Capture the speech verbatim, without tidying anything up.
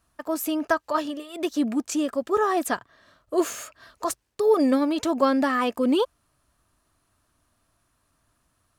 को सिङ्क त कहिलेदेखि बुच्चिएको पो रहेछ। उफ्, कस्तो नमिठो गन्ध आएको नि!